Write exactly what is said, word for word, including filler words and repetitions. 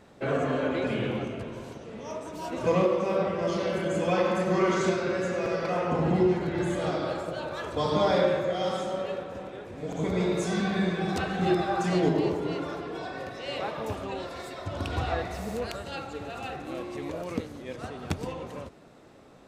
Втората приглашение весовая категория шестьдесят килограмм побудных веса. Батаев Хас, Мухаммедин Тимур. Тимур и Арсений.